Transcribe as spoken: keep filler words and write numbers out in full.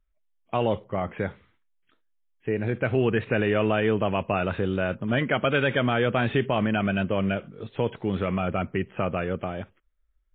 alokkaaksi ja siinä sitten huutisteli jollain iltavapailla silleen, että no menkääpä te tekemään jotain sipaa, minä menen tuonne sotkuun syömään jotain pizzaa tai jotain. Ja